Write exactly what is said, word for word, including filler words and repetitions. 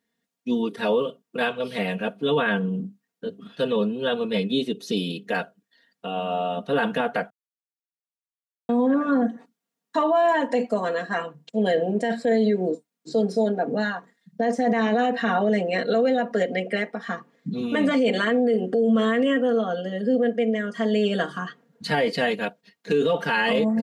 อยู่แถวรามคำแหงครับระหว่างถนนรามคำแหงยี่สิบสี่กับเอ่อพระรามเก้าตัดอ๋อเพราะว่าแต่ก่อนนะคะเหมือนจะเคยอยู่โซนๆแบบว่ารัชดาลาดพร้าวอะไรเงี้ยแล้วเวลาเปิดใน Grab อะค่ะมันจะเห็นร้านหนึ่งปูม้าเนี่ยตลอดเลยคือมันเป็นแนวทะเลเหรอคะใช่ใช่ครับคือเขาขาย